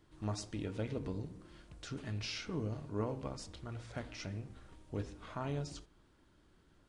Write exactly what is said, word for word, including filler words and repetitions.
must be available to ensure robust manufacturing with highest